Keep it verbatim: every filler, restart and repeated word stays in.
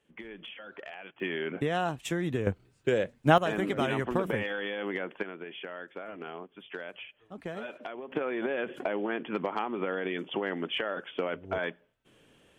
good Shark attitude. Yeah, sure you do. Yeah. Now that and, I think about you know, it, you're from perfect. The Bay Area, we got San Jose Sharks. I don't know. It's a stretch. Okay. But I will tell you this. I went to the Bahamas already and swam with sharks, so I, I